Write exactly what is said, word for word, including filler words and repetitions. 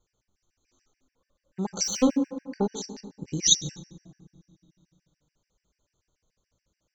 Максим куст вишни.